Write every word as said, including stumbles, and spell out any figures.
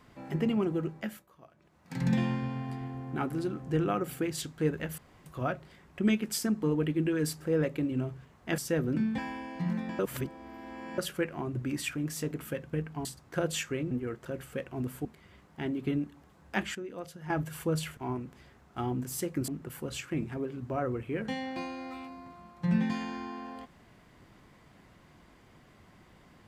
And then you want to go to F chord. Now there's a, there are a lot of ways to play the F chord. To make it simple, what you can do is play like in, you know, F seven, first fret on the B string, second fret, fret on third string, and your third fret on the fourth. And you can actually also have the first on um, the second, the first string. Have a little bar over here.